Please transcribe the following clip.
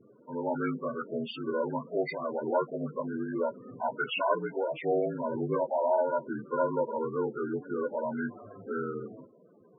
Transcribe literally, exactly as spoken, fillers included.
cuando aumenta de considerar unas cosas, evaluar cómo está mi vida, a pesar de corazón, a la luz de la palabra, filtrarlo a través de lo que Dios quiere para mí. Eh,